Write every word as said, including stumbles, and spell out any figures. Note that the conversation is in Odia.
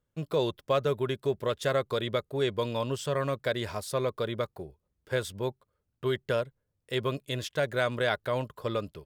ଙ୍କ ଉତ୍ପାଦଗୁଡ଼ିକୁ ପ୍ରଚାର କରିବାକୁ ଏବଂ ଅନୁସରଣକାରୀ ହାସଲ କରିବାକୁ ଫେସବୁକ୍, ଟ୍ୱିଟର ଏବଂ ଇନଷ୍ଟାଗ୍ରାମରେ ଆକାଉଣ୍ଟ ଖୋଲନ୍ତୁ ।